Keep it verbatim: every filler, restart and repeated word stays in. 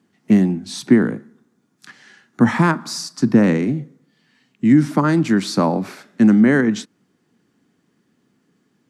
in spirit. Perhaps today you find yourself in a marriage